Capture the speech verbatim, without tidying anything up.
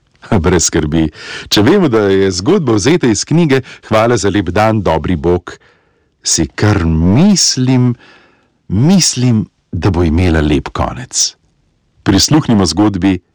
Brez skrbi. Če vemo, da je zgodba vzeta iz knjige Hvala za lep dan, dobri Bog, si kar mislim, mislim, da bo imela lep konec. Prisluhnimo zgodbi